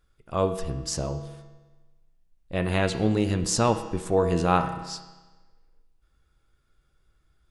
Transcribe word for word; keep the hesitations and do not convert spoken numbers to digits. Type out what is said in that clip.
of himself, and has only himself before his eyes.